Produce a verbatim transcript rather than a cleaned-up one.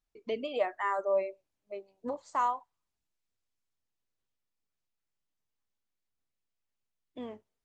đến địa điểm nào rồi mình book sau. Ừ.